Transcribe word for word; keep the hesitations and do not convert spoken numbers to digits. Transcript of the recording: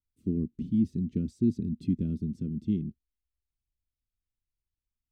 for Peace and Justice in two thousand seventeen.